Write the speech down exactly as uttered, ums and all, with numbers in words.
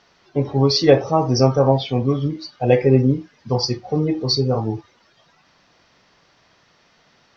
On trouve aussi la trace des interventions d'Ozout à l'Académie dans ses premiers procès-verbaux.